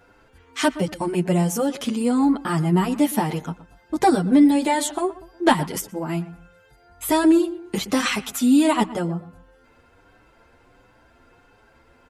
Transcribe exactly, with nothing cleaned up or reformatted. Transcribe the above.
حبة أوميبرازول كل يوم على معدة فارغة، وطلب منه يراجعه بعد أسبوعين. سامي ارتاح كتير عالدواء.